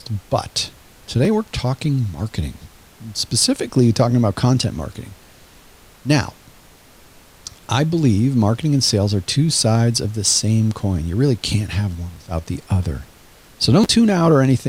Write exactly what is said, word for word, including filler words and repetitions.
But today we're talking marketing, specifically talking about content marketing. Now, I believe marketing and sales are two sides of the same coin. You really can't have one without the other. So don't tune out or anything